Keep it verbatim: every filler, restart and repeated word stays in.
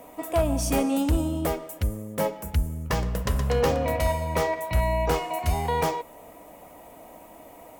感谢你。